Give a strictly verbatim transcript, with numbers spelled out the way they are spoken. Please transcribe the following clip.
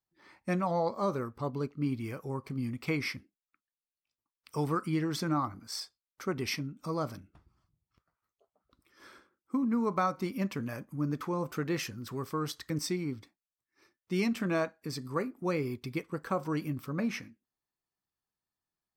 and all other public media or communication. Overeaters Anonymous, Tradition eleven. Who knew about the Internet when the twelve traditions were first conceived? The Internet is a great way to get recovery information.